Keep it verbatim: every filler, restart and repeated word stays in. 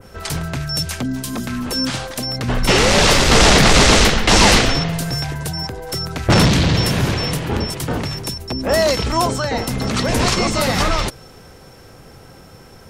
Эй, трузы! Выходите!